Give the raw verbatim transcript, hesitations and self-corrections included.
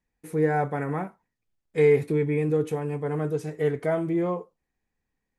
Fui a Panamá, eh, estuve viviendo ocho años en Panamá, entonces el cambio